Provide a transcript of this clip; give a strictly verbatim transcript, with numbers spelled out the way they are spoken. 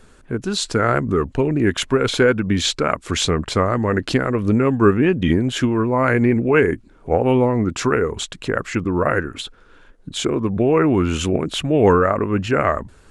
At this time, the Pony Express had to be stopped for some time on account of the number of Indians who were lying in wait all along the trails to capture the riders. And so the boy was once more out of a job.